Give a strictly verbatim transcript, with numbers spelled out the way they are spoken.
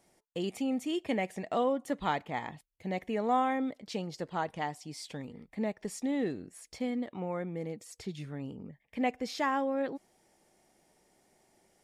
A T and T connects an ode to podcasts. Connect the alarm, change the podcast you stream. Connect the snooze, ten more minutes to dream. Connect the shower.